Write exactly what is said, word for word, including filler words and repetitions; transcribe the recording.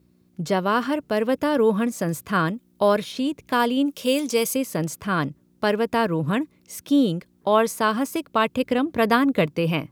जवाहर पर्वतारोहण संस्थान और शीतकालीन खेल जैसे संस्थान पर्वतारोहण, स्कीइंग और साहसिक पाठ्यक्रम प्रदान करते हैं।